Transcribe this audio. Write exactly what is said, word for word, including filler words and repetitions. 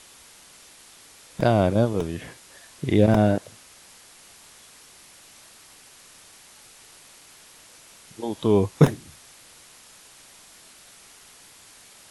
Caramba, bicho. E a. Voltou.